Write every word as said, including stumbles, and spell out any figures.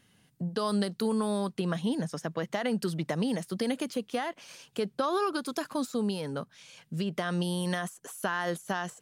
donde tú no te imaginas. O sea, puede estar en tus vitaminas. Tú tienes que chequear que todo lo que tú estás consumiendo, vitaminas, salsas,